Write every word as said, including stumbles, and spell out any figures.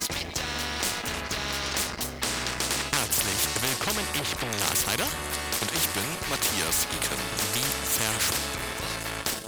Herzlich willkommen, ich bin Lars Heider und ich bin Matthias Iken, wie versprochen.